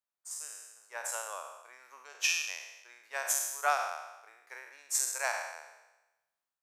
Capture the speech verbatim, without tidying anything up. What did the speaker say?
Viața lor, prin rugăciune, prin viață curată, prin credință dreaptă.